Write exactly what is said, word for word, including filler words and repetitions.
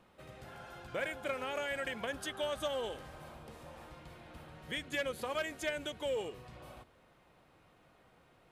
దరిద్ర నారాయణుడి మంచి కోసం విద్యను సవరించేందుకు